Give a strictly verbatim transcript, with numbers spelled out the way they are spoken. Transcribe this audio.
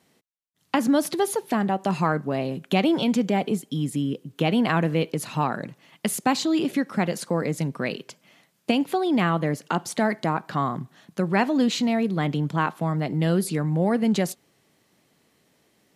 As most of us have found out the hard way, getting into debt is easy, getting out of it is hard, especially if your credit score isn't great. Thankfully now there's Upstart dot com, the revolutionary lending platform that knows you're more than just